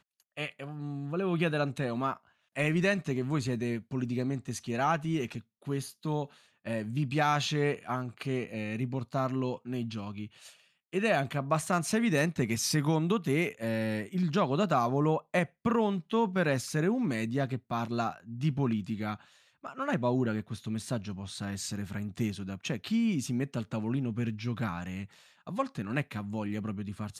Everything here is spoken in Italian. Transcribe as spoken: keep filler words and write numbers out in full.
E, ehm, volevo chiedere a Teo, ma è evidente che voi siete politicamente schierati e che questo, ehm, vi piace anche, ehm, riportarlo nei giochi. Ed è anche abbastanza evidente che secondo te, ehm, il gioco da tavolo è pronto per essere un media che parla di politica. Ma non hai paura che questo messaggio possa essere frainteso da cioè chi si mette al tavolino per giocare, a volte non è che ha voglia proprio di farsi